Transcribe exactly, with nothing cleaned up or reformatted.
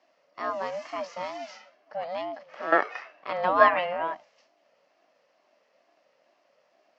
Elmwood Crescent, Greenlink Park and the Warren Road.